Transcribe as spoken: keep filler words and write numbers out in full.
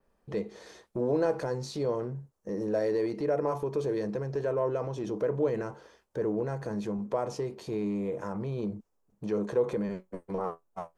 Hubo una canción, eh, la de Debí tirar más fotos, evidentemente ya lo hablamos y súper buena, pero hubo una canción, parce, que a mí, yo creo que me